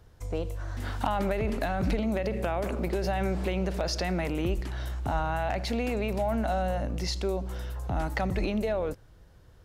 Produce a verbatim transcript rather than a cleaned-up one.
Wait. I'm very uh, feeling very proud because I'm playing the first time my league. Uh, actually, we want uh, this to uh, come to India also.